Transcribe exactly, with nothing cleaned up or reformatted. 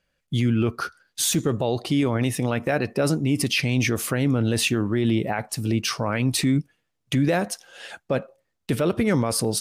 you look super bulky or anything like that. It doesn't need to change your frame unless you're really actively trying to do that. But developing your muscles